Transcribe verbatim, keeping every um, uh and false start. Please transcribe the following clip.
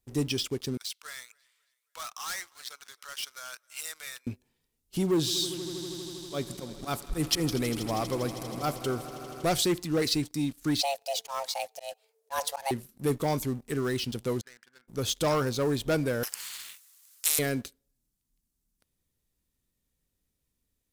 did just switch him in the spring. But I was under the impression that him and he was like the left. They've changed the names a lot, but like the left or left safety, right safety, free safety, strong safety. That's what they've they've gone through iterations of those names. The star has always been there, and